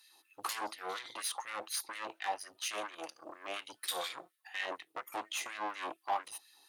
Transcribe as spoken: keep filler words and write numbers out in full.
Gunter described Snake as a genial, medical, and perpetually on the